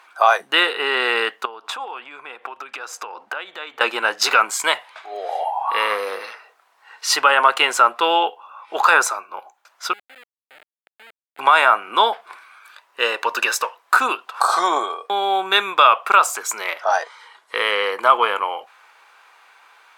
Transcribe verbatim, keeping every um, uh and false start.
はい、で、えー、と超有名ポッドキャスト大々だけな時間ですね。お、えー、柴山健さんと岡代さんのそれマヤンの、えー、ポッドキャストクーとクーメンバープラスですね、はい、えー、名古屋の